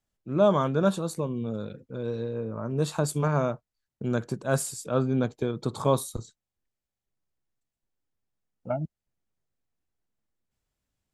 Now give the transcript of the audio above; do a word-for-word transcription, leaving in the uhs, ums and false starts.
لا، ما عندناش اصلا. آه، ما عندناش حاجه اسمها انك تتاسس، قصدي انك ت- تتخصص.